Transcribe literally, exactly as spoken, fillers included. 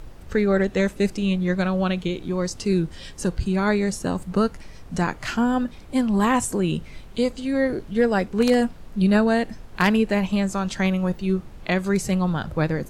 pre-ordered their fifty and you're going to want to get yours too. So P R yourself book dot com. And lastly, if you're you're like, Leah, you know what? I need that hands-on training with you every single month, whether it's